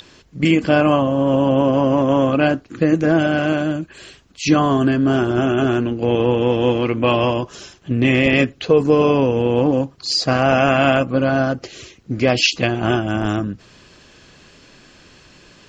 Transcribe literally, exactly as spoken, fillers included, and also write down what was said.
بیقرارت پدر، جان من قربان تو و صبرت گشتم.